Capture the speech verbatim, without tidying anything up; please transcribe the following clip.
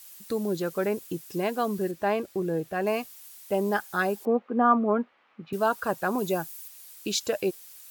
तूं म्हजेकडेन इतले गंभीरतायेन उलयतालें तेन्ना आयकूंक ना म्हूण जीवाक खाता म्हज्या. इश्ट एक